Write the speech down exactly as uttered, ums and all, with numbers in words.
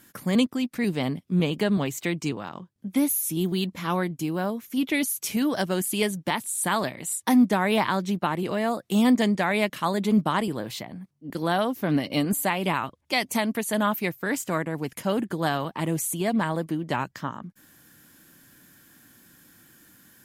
clinically proven Mega Moisture Duo. This seaweed-powered duo features two of Osea's best sellers, Undaria Algae Body Oil and Undaria Collagen Body Lotion. Glow from the inside out. Get ten percent off your first order with code GLOW at osea malibu dot com.